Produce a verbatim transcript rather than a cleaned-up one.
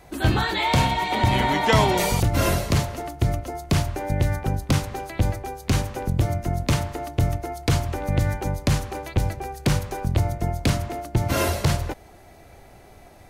The money. Here we go.